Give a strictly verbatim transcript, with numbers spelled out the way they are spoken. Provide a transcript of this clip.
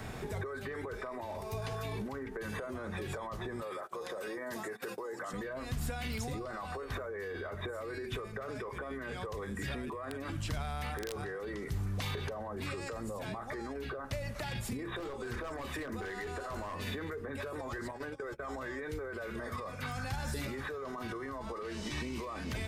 Todo el tiempo estamos muy pensando en si estamos haciendo las cosas bien, qué se puede cambiar. Y bueno, a fuerza de hacer, haber hecho tantos cambios en estos veinticinco años, creo que hoy estamos disfrutando más que nunca. Y eso lo pensamos siempre, que estábamos, siempre pensamos que el momento que estamos viviendo era el mejor. Y eso lo mantuvimos por veinticinco años.